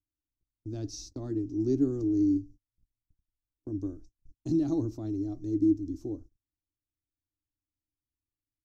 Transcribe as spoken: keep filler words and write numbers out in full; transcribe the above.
that started literally from birth. And now we're finding out maybe even before.